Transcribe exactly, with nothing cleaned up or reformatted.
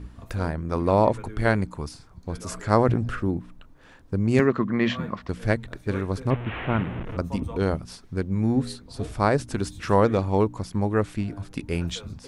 time the law of Copernicus was discovered and proved, the mere recognition of the fact that it was not the sun, but the earth that moves sufficed to destroy the whole cosmography of the ancients.